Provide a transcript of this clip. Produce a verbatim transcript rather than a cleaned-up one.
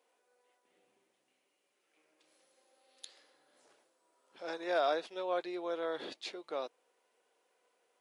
And yeah, I have no idea whether Chu got